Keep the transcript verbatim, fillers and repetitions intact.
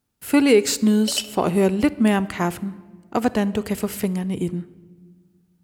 Følg ikke snydes for at høre lidt mere om kaffen og hvordan du kan få fingrene i den.